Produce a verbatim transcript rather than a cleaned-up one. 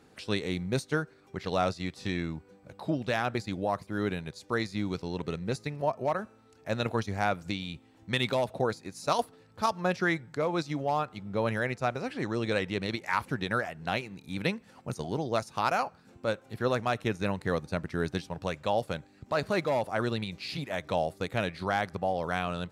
actually a mister, which allows you to uh, cool down, basically walk through it, and it sprays you with a little bit of misting wa water. And then, of course, you have the mini golf course itself. Complimentary, go as you want. You can go in here anytime. It's actually a really good idea, maybe after dinner at night in the evening when it's a little less hot out. But if you're like my kids, they don't care what the temperature is. They just want to play golf. And by play golf, I really mean cheat at golf. They kind of drag the ball around and then